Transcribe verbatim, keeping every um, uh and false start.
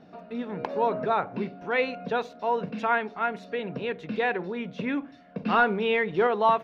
even forgot. We pray just all the time I'm spending here together with you. I'm here, your love